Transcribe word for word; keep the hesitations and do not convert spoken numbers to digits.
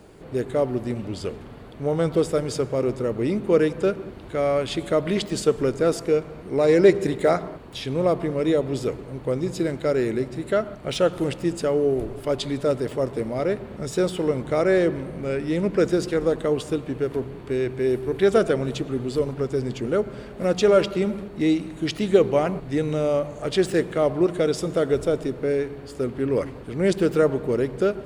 de cablu din Buzău. În momentul ăsta mi se pare o treabă incorectă ca și cabliștii să plătească la Electrica și nu la Primăria Buzău, în condițiile în care Electrica, așa cum știți, au o facilitate foarte mare, în sensul în care ei nu plătesc chiar dacă au stâlpii pe, pe, pe proprietatea municipiului Buzău, nu plătesc niciun leu. În același timp, ei câștigă bani din uh, aceste cabluri care sunt agățate pe stâlpii lor. Deci nu este o treabă corectă.